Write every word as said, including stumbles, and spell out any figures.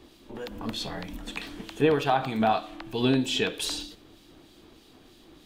I'm sorry. Today we're talking about balloon ships.